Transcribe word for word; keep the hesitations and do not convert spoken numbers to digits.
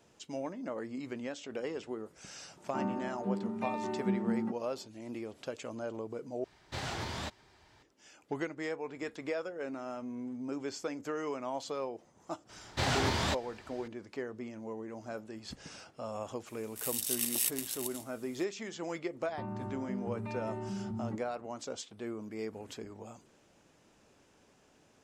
this morning or even yesterday as we were finding out what their positivity rate was, and Andy will touch on that a little bit more. We're going to be able to get together and um, move this thing through, and also looking forward to going to the Caribbean where we don't have these. Uh, hopefully it'll come through YouTube so we don't have these issues, and we get back to doing what uh, uh, God wants us to do and be able to uh,